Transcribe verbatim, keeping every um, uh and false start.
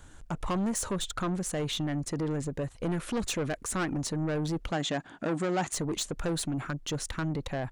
Upon this hushed conversation entered Elizabeth, in a flutter of excitement and rosy pleasure over a letter which the postman had just handed her.